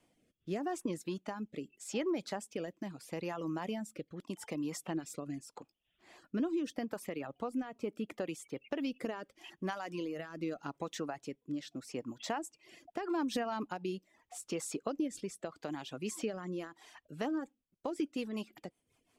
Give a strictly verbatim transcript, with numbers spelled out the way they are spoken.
Ja vás dnes vítam pri siedmej časti letného seriálu Mariánske pútnické miesta na Slovensku. Mnohí už tento seriál poznáte, tí, ktorí ste prvýkrát naladili rádio a počúvate dnešnú siedmu časť, tak vám želám, aby ste si odniesli z tohto nášho vysielania veľa pozitívnych